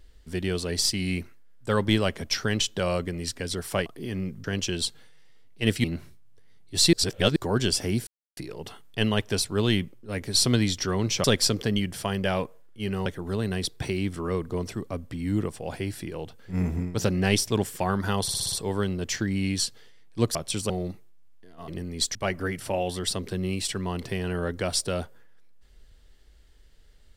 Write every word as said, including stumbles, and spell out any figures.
videos I see, there'll be like a trench dug and these guys are fighting in trenches. And if you, you see this gorgeous hay field and like this really, like some of these drone shots, like something you'd find out, you know, like a really nice paved road going through a beautiful hay field mm-hmm. with a nice little farmhouse over in the trees. It looks like there's like in these by Great Falls or something in eastern Montana or Augusta.